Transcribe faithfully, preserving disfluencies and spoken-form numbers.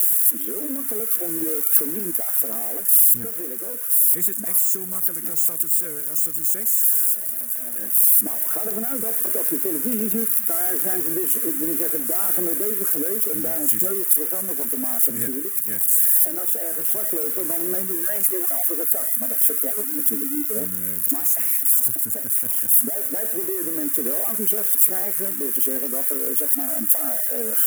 zo makkelijk om je familie te achterhalen. Ja. Dat wil ik ook. Is het echt zo makkelijk als dat het, uh, als dat het zegt? Uh, uh, nou, ga ervan uit dat wat op je televisie ziet, daar zijn ze dus, ik wil zeggen, dagen mee bezig geweest om daar een smeuig programma van te maken natuurlijk. Ja. Ja. En als ze ergens zwart lopen, dan nemen ze in één keer een andere tak. Maar dat vertellen we natuurlijk niet, hè. Nee, maar wij, wij proberen de mensen wel enthousiast te krijgen door te zeggen dat er zeg maar een paar uh,